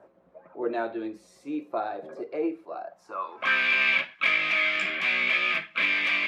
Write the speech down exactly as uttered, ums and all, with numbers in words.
we're now doing C five to A flat. So